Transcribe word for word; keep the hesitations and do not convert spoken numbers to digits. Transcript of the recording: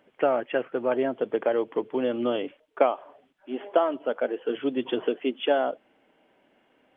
Da, această variantă pe care o propunem noi, ca instanța care să judece să fie cea